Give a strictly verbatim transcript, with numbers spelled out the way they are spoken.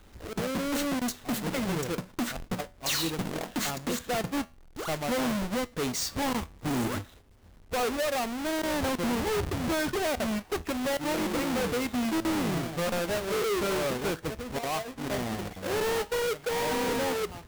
Stop sama pace. But you're a man, I can wait to break up. Look at that, bring my baby. But that was the rock man. Oh my god.